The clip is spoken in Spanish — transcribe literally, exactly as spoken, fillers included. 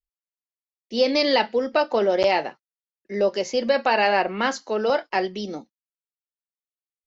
Tienen la pulpa coloreada, lo que sirve para dar más color al vino.